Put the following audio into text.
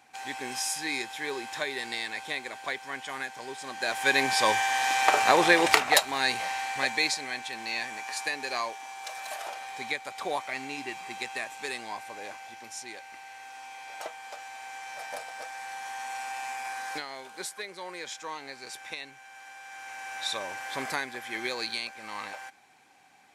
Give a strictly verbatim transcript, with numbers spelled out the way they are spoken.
You can see it's really tight in there, and I can't get a pipe wrench on it to loosen up that fitting, so I was able to get my, my basin wrench in there and extend it out to get the torque I needed to get that fitting off of there. You can see it. Now, this thing's only as strong as this pin, so sometimes if you're really yanking on it,